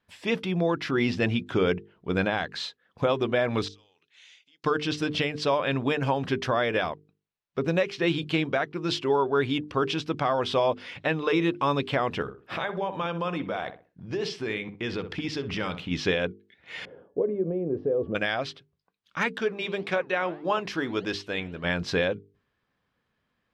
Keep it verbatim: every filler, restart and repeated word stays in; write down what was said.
fifty more trees than he could with an axe. Well, the man was sold. He purchased the chainsaw and went home to try it out. But the next day he came back to the store where he'd purchased the power saw and laid it on the counter. "I want my money back. This thing is a piece of junk," he said. "What do you mean?" the salesman asked. "I couldn't even cut down one tree with this thing," the man said.